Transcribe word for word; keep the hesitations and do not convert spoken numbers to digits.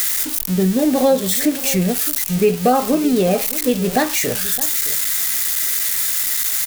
de nombreuses sculptures, des bas-reliefs et des peintures.